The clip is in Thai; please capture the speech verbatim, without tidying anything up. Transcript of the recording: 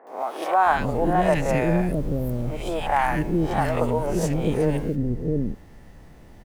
หมอคิดว่าอุ้มน่าจะเจอวิธีการที่ทำให้อุ้มรู้สึกดีขึ้น